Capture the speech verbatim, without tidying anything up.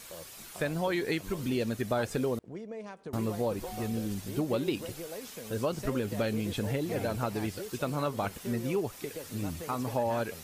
Sen har ju, är ju problemet i Barcelona, han har varit genuint dålig. Det var inte problemet i Bayern München heller, där han hade vissa, utan han har varit medioker. Mm. Han har